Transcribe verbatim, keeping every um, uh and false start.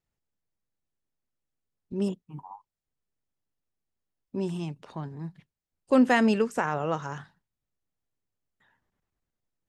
มีมีเหตุผลคุณแฟนมีลูกสาวแล้วเหรอคะ